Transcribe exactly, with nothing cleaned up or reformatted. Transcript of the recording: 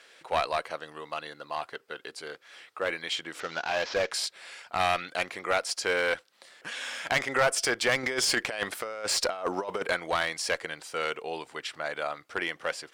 quite like having real money in the market, but it's a great initiative from the A S X. Um, and congrats to and congrats to Jengis, who came first, uh, Robert and Wayne second and third, all of which made um, pretty impressive